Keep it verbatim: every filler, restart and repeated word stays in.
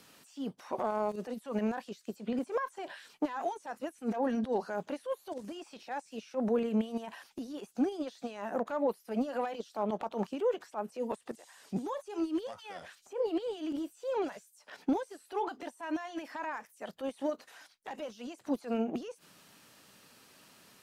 тип, традиционный монархический тип легитимации, он, соответственно, довольно долго присутствовал, да и сейчас еще более-менее есть. Нынешнее руководство не говорит, что оно потомки Рюрика, слава тебе Господи, но, тем не менее, тем не менее, легитимность носит строго персональный характер. То есть вот, опять же, есть Путин, есть